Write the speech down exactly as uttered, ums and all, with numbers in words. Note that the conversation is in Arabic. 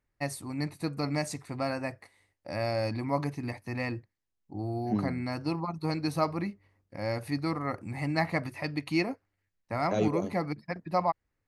الناس، وان انت تفضل ماسك في بلدك آه لمواجهة الاحتلال. مم. وكان دور برضه هند صبري، آه في دور انها كانت بتحب كيرا، تمام. ايوه ورول ايوه. كانت بتحب طبعا